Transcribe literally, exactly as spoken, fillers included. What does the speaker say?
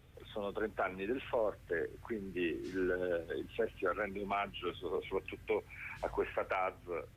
sono trenta anni del Forte, quindi il, il festival rende omaggio soprattutto a questa T A S